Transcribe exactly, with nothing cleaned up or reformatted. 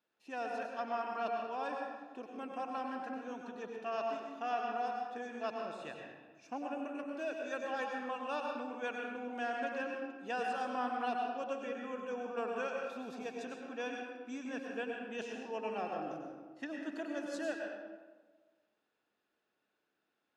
Siyasi Aman Muratbayev, Türkmen parlamentinin öňkü deputaty Halmurat Töýüngatmysy. Şoňdan birlikde ýerde aýdylmalar Nurberdi Nurmämmedem ýazy Aman Muratbayew da belli döwürlerde hususiýetçilik bilen bir neslen meşhur bolan adamlar. Siziň pikiriňizçe